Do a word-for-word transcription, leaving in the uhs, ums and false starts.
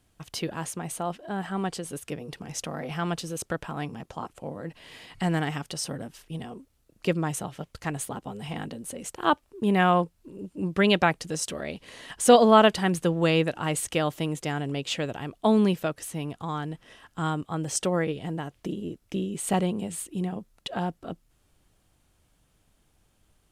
have to ask myself, uh, how much is this giving to my story? How much is this propelling my plot forward? And then I have to sort of, you know, give myself a kind of slap on the hand and say, stop, you know, bring it back to the story. So a lot of times the way that I scale things down and make sure that I'm only focusing on um, on the story and that the the setting is, you know, a, a